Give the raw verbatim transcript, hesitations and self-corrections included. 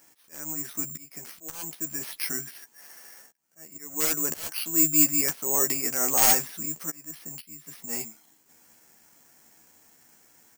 families would be conformed to this truth, that your word would actually be the authority in our lives. We pray this in Jesus' name.